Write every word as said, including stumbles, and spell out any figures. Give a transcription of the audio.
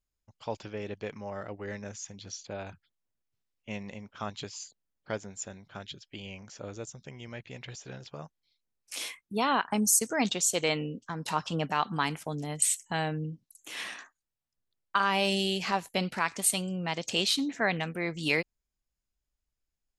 cultivate a bit more awareness and just uh, in in conscious presence and conscious being. So is that something you might be interested in as well? Yeah, I'm super interested in um, talking about mindfulness. Um, I have been practicing meditation for a number of years.